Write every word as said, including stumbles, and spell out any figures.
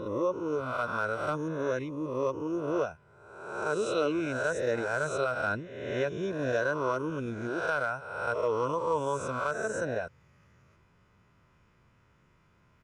dua puluh empat Maret tahun dua ribu dua puluh dua. Arus lalu lintas dari arah selatan, yakni Bundaran Waru menuju utara, atau Wonokromo sempat tersendat.